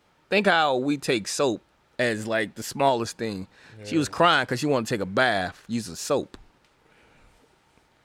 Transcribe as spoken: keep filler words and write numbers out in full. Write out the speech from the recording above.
think how we take soap as like the smallest thing. Yeah. She was crying because she wanted to take a bath using soap.